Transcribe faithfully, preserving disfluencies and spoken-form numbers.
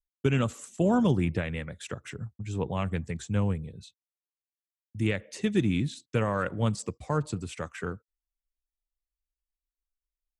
But in a formally dynamic structure, which is what Lonergan thinks knowing is, the activities that are at once the parts of the structure